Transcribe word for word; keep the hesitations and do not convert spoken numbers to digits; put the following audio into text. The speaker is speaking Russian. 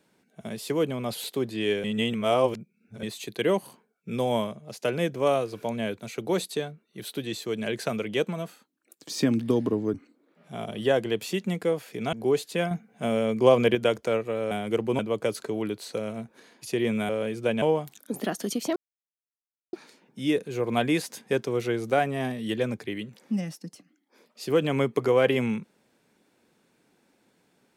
Сегодня у нас в студии Неймао из четырех, но остальные два заполняют наши гости. И в студии сегодня Александр Гетманов. Всем доброго. Я Глеб Ситников, и наши гости, главный редактор Горбунова, Адвокатская улица, Екатерина, издания «Нова». Здравствуйте всем. И журналист этого же издания Елена Кривень. Здравствуйте. Сегодня мы поговорим